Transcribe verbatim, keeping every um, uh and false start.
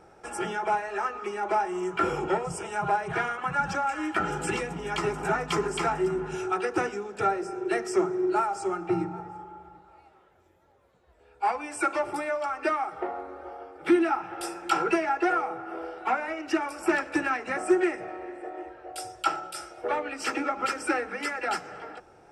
Me a buy land, me a buy house, me a buy car, man a drive. See me a take flight to the sky. I get a you twice. Next one, last one, people. I will suck up for you one door. Villa, oh they are there. I enjoy myself tonight, you see me? Family should do up on themselves, you hear that?